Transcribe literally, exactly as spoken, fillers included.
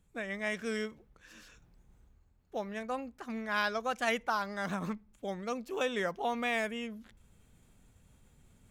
แต่ยังไงคือผมยังต้องทำงานแล้วก็ใช้ตังค์อะครับผมต้องช่วยเหลือพ่อแม่ที่